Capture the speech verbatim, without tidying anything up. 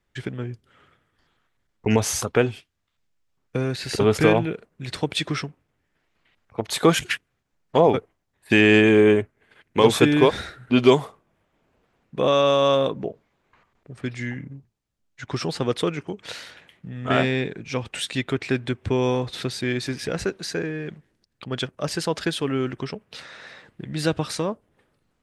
j'ai fait de ma vie. Comment ça s'appelle? Euh, ça Le restaurant? s'appelle Les Trois Petits Cochons. Un petit coche? Ouais. Waouh. C'est... Bah, Bah vous faites c'est... quoi? Dedans? Bah bon, on fait du... du cochon, ça va de soi du coup. Ouais. Mais genre tout ce qui est côtelette de porc, tout ça c'est c'est c'est assez... c'est- comment dire? Assez centré sur le, le cochon. Mais mis à part ça...